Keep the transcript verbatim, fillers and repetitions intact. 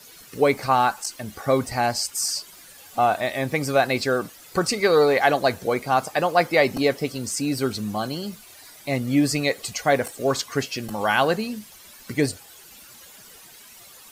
boycotts and protests uh, and, and things of that nature. Particularly, I don't like boycotts. I don't like the idea of taking Caesar's money and using it to try to force Christian morality, because